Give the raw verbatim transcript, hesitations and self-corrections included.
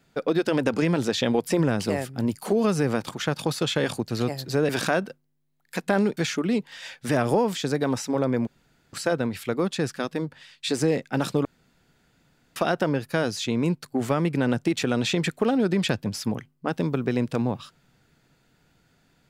עוד יותר מדברים על זה שהם רוצים לעזוב. כן. הניכור הזה והתחושת חוסר שייכות הזאת, כן. זה אחד קטן ושולי, והרוב, שזה גם השמאל הממוסד, המפלגות שהזכרתם, שזה, אנחנו לא... תופעת המרכז, שהיא מין תגובה מגננתית של אנשים שכולנו יודעים שאתם שמאל. מה אתם מבלבלים את המוח?